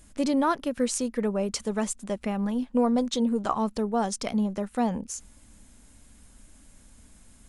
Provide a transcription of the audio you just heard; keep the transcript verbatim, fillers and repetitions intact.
They did not give her secret away to the rest of the family, nor mention who the author was to any of their friends.